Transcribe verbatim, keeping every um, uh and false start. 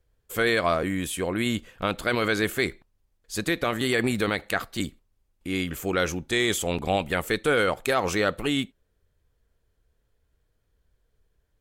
Faire a eu sur lui un très mauvais effet. C'était un vieil ami de McCarthy, et il faut l'ajouter son grand bienfaiteur, car j'ai appris